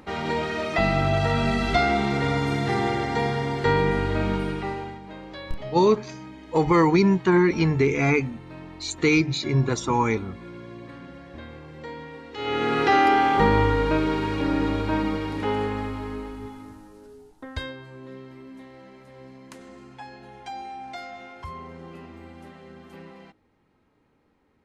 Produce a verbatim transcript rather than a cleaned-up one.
Both overwinter in the egg stage in the soil.